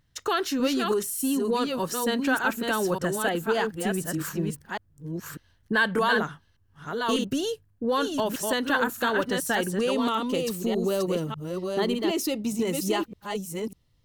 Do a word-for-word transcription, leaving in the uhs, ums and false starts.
country where you go see one of Central African water side where activity full. Na Douala. E be one of Central African water side where market full well well. Na the place where business yeah.